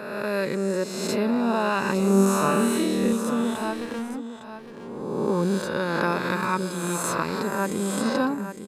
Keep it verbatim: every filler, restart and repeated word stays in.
äh, im September einundzwanzig und äh, haben die zweite gerade in Kita.